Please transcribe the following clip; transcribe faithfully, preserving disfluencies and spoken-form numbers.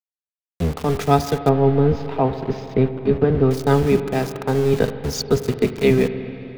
In contrast, the government's house is safe even though some repairs are needed in specific areas.